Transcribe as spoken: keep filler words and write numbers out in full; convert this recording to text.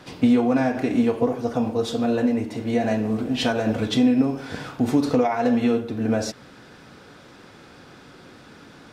iyo wanaagga iyo quruxda ka muuqda Soomaaliland inay tabiyaan aynu insha Allah rajaynayno wufuud kale oo caalami iyo diblomaasi